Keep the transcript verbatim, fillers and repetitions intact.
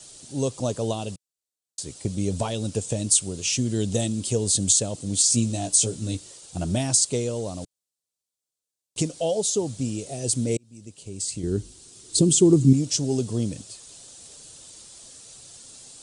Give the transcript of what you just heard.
look like a lot of. It could be a violent offense where the shooter then kills himself, and we've seen that certainly on a mass scale. On a can also be, as may be the case here, some sort of mutual agreement.